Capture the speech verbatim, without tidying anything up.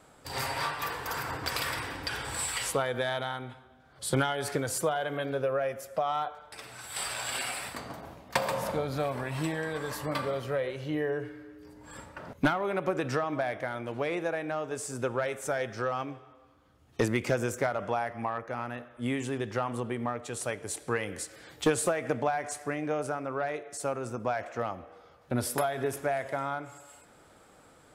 Slide that on. So now we're just gonna slide them into the right spot. This goes over here, this one goes right here. Now we're gonna put the drum back on. The way that I know this is the right side drum is because it's got a black mark on it. Usually the drums will be marked just like the springs. Just like the black spring goes on the right, so does the black drum. I'm gonna slide this back on.